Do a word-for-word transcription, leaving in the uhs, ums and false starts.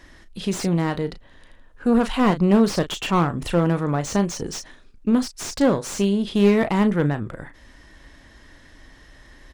He soon added, "who have had no such charm thrown over my senses, must still see, hear, and remember."